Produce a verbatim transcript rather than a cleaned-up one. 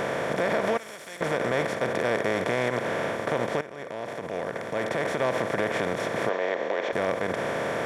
they have one of the things that makes a, a game completely off the board, like takes it off of predictions for me, which go into